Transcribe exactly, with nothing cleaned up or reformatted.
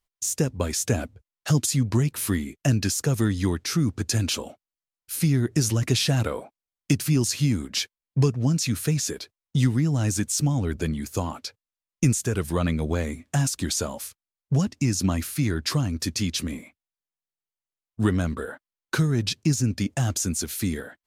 Step by Step helps you break free and discover your true potential. Fear is like a shadow. It feels huge, but once you face it, you realize it's smaller than you thought. Instead of running away, ask yourself, what is my fear trying to teach me? Remember, courage isn't the absence of fear.